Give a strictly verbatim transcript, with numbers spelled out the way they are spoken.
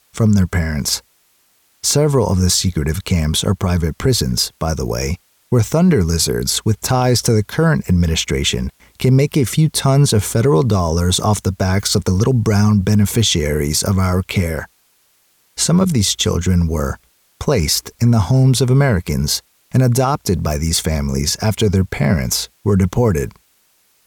from their parents. Several of the secretive camps are private prisons, by the way, where thunder lizards with ties to the current administration can make a few tons of federal dollars off the backs of the little brown beneficiaries of our care. Some of these children were placed in the homes of Americans and adopted by these families after their parents were deported.